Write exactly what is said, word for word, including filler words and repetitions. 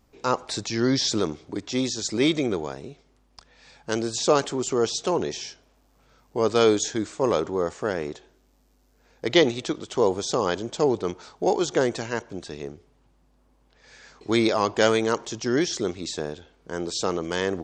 up to Jerusalem with Jesus leading the way, and the disciples were astonished, while those who followed were afraid. Again, he took the twelve aside and told them what was going to happen to him. "We are going up to Jerusalem," he said, "and the Son of Man